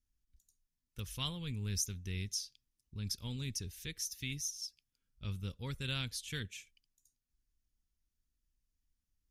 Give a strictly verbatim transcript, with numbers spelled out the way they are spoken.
The following list of dates links only to fixed feasts of the Orthodox Church.